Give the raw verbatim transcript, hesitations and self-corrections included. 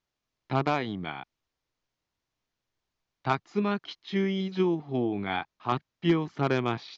ただいま。竜巻注意情報が発表されました。